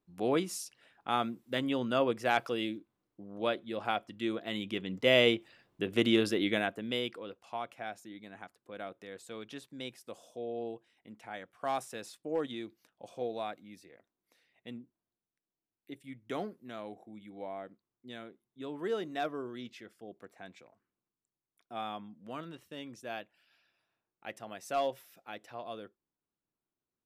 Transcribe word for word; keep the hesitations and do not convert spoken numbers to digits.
voice, um, then you'll know exactly what you'll have to do any given day, the videos that you're going to have to make, or the podcast that you're going to have to put out there. So it just makes the whole entire process for you a whole lot easier. And if you don't know who you are, you know, you'll really never reach your full potential. Um, one of the things that I tell myself, I tell other